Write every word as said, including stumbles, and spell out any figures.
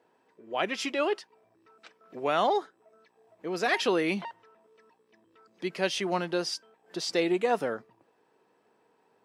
Why did she do it? Well, it was actually because she wanted us to stay together.